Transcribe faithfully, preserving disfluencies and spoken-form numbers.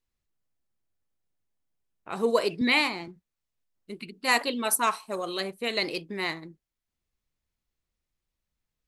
هو ادمان. انت جبتها كلمة صح، والله فعلا ادمان.